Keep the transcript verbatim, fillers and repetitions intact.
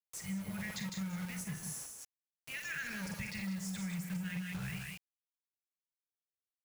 in order to do our business. The other animal depicted in the story is the magpie.